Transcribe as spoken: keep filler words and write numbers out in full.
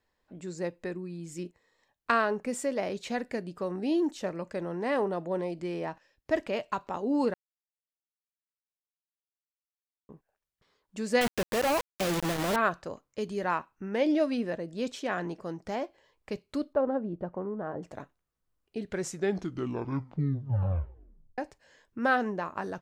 Giuseppe Ruisi, anche se lei cerca di convincerlo che non è una buona idea, perché ha paura. Giuseppe però è innamorato e dirà: meglio vivere dieci anni con te che tutta una vita con un'altra. Il Presidente della Repubblica manda alla